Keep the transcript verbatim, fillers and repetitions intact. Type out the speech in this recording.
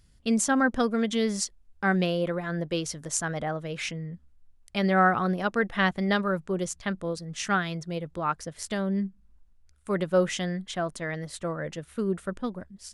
In summer, pilgrimages are made around the base of the summit elevation, and there are on the upward path a number of Buddhist temples and shrines made of blocks of stone for devotion, shelter, and the storage of food for pilgrims.